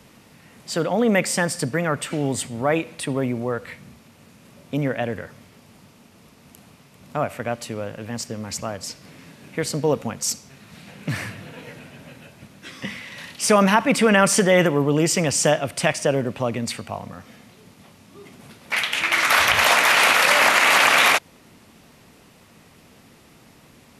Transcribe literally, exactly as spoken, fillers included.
So it only makes sense to bring our tools right to where you work in your editor. Oh, I forgot to uh, advance through my slides. Here's some bullet points. So I'm happy to announce today that we're releasing a set of text editor plugins for Polymer.